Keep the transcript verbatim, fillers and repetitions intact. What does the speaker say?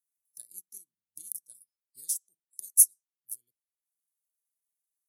טעיתי ביג טיים, יש פה פצע,